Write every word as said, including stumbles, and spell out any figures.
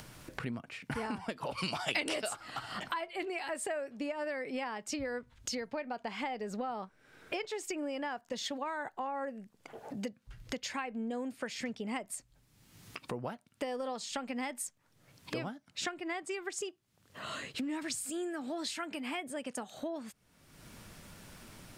Pretty much. Yeah. I'm like, oh my and God. It's, I, and the, so the other, yeah, to your to your point about the head as well. Interestingly enough, the Shuar are the the tribe known for shrinking heads. For what? The little shrunken heads. The you, what? Shrunken heads. You ever see? You've never seen the whole shrunken heads? Like it's a whole.